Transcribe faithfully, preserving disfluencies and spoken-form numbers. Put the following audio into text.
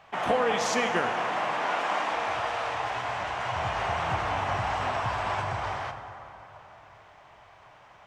Corey Seager.